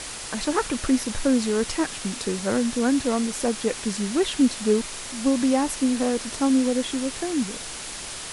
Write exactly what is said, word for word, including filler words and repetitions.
I shall have to presuppose your attachment to her, and to enter on the subject as you wish me to do, will be asking her to tell me whether she returned it.